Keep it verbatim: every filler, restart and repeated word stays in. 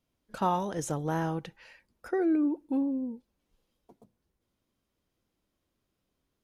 Call is a loud curlew.